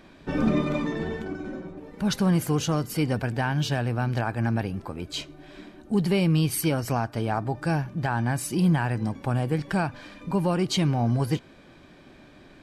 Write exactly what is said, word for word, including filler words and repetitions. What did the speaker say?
Poštovani slušaoci, dobar dan, želi vam Dragana Marinković. U dve emisije o Zlata jabuka, danas i narednog ponedeljka, govorit ćemo o muzičkom